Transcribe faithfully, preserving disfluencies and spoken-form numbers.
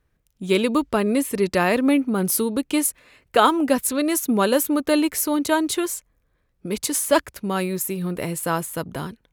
ییٚلہ بہٕ پننس رٹایرمنٹ منصوبہٕ کس کم گژھوِنس مۄلس متعلق سونچان چھُس، مےٚ چھ سخت مایوسی ہُنٛد احساس سپدان۔